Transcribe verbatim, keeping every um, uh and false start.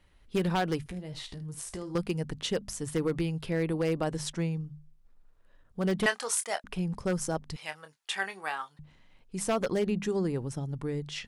He had hardly finished and was still looking at the chips as they were being carried away by the stream, when a gentle step came close up to him, and turning round, he saw that Lady Julia was on the bridge.